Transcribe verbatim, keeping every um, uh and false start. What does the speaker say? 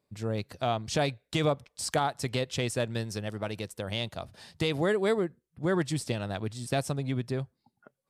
Drake. Um, should I give up Scott to get Chase Edmonds and everybody gets their handcuff? Dave, where where would where would you stand on that? Would you, is that something you would do?